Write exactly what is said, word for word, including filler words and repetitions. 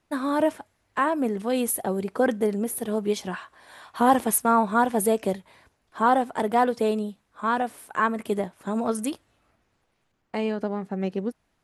انا هعرف اعمل فويس او ريكورد للمستر هو بيشرح، هعرف اسمعه، هعرف اذاكر، هعرف ارجع له تاني، هعرف اعمل كده. فاهمه قصدي؟ ايوه طبعا فهماكي.